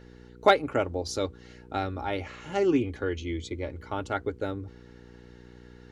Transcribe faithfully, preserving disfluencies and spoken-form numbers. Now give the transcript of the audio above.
quite incredible. So um, I highly encourage you to get in contact with them.